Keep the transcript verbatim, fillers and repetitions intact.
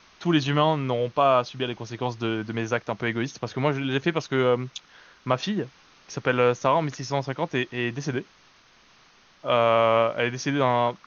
tous les humains n'auront pas à subir les conséquences de, de mes actes un peu égoïstes. Parce que moi, je l'ai fait parce que euh, ma fille, qui s'appelle Sarah en mille six cent cinquante, est, est décédée. Euh, elle est décédée d'un